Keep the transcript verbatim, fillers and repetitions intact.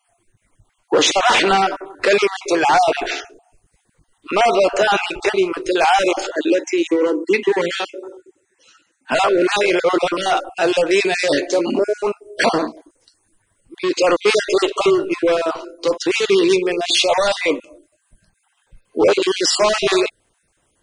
وشرحنا كلمة العارف. ماذا تعني كلمة العارف التي يرددها هؤلاء العلماء الذين يهتمون بتربية القلب وتطهيره من الشوائب وإيصال